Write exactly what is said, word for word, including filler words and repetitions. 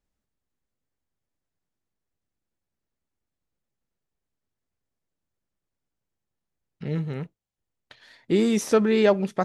Uhum. E sobre alguns